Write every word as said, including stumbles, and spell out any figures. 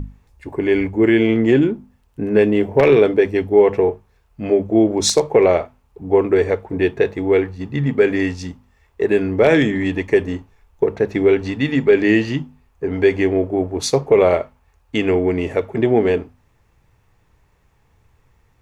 cukalel gurel ngel nani holla mbege goto mo gobu sokola gondo e hakkunde tati walji ɗiɗi ɓaleji eɗen mbawi wiide kadi ko tati walji ɗiɗi ɓaleji mbege mo gobu sokola ino woni hakkunde mumen.